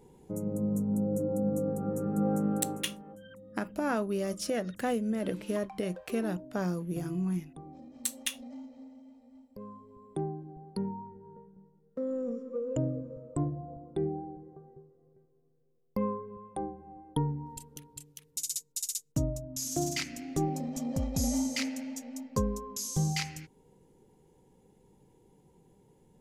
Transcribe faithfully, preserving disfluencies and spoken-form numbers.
Apar wi achiel ka imedo ki adek kelo apar wi ang'wen.